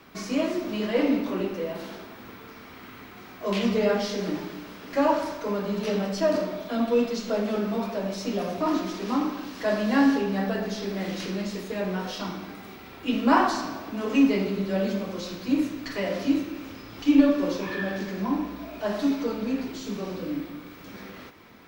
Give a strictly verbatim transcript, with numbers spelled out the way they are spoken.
ciel n'irait microlétaire au bout d'un chemin. Car, comme dirait Machado, un poète espagnol mort en exil en France, justement, caminant, il n'y a pas de chemin, le chemin se fait en marchant. Il marche, nourri d'individualisme positif, créatif, qui l'oppose automatiquement à toute conduite subordonnée.